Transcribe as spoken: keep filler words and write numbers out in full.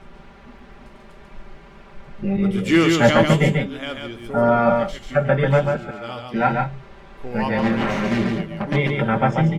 But the Jewish council didn't have the authority to execute without the cooperation of the Ini kenapa sih